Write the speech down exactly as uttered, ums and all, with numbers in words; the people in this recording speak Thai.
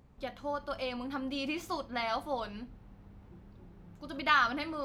อย่าโทษตัวเองมึงทำดีที่สุดแล้วฝนกูจะไปด่ามันให้มึง